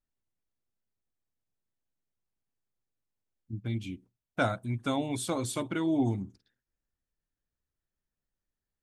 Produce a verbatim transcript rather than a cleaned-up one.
Entendi. Tá, então, só, só para eu.